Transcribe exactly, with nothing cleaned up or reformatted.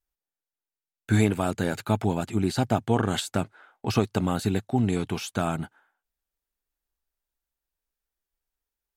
Pyhiinvaeltajat kapuavat yli sata porrasta osoittamaan sille kunnioitustaan.